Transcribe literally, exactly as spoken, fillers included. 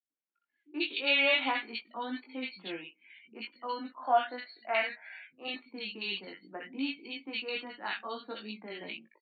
Each area has its own history, its own causes and instigators, but these instigators are also interlinked.